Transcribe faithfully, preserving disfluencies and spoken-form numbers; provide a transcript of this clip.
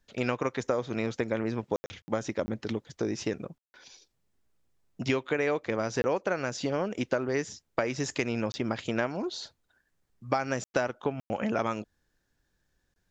Y no creo que Estados Unidos tenga el mismo poder, básicamente es lo que estoy diciendo. Yo creo que va a ser otra nación y tal vez países que ni nos imaginamos van a estar como en la vanguardia.